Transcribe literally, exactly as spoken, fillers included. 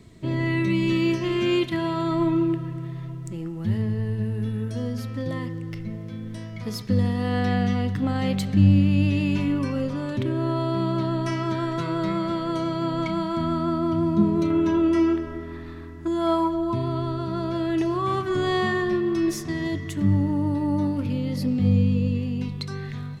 Very down, they were as black as black might be with a dawn. The one of them said to his mate,